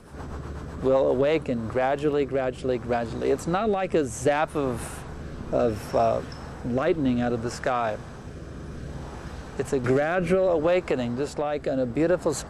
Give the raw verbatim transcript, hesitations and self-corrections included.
will awaken gradually, gradually, gradually. It's not like a zap of, of uh, lightning out of the sky. It's a gradual awakening, just like in a beautiful